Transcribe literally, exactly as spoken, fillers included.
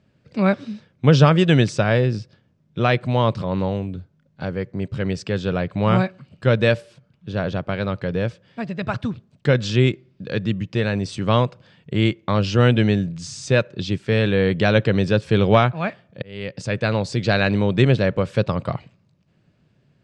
Ouais. Moi, janvier deux mille seize, Like-moi entre en ondes avec mes premiers sketchs de Like-moi. Ouais. Codef, j'apparais dans Codef. Ouais, t'étais partout. Code G a débuté l'année suivante. Et en juin deux mille dix-sept, j'ai fait le Gala Comédia de Phil Roy. Ouais. Et ça a été annoncé que j'allais animer au D, mais je ne l'avais pas fait encore.